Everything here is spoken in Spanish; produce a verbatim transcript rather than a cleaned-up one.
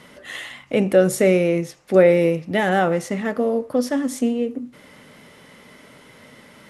Entonces, pues nada, a veces hago cosas así.